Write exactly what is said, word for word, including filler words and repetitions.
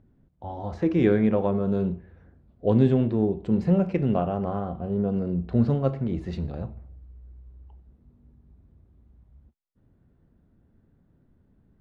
아, 세계 여행이라고 하면은 어느 정도 좀 생각해둔 나라나 아니면은 동선 같은 게 있으신가요?